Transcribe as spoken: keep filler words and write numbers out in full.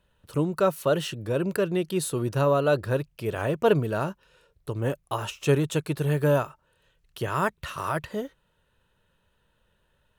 Bathroom का फ़र्श गर्म करने की सुविधा वाला घर किराए पर मिला तो मैं आश्चर्यचकित रह गया। क्या ठाठ है!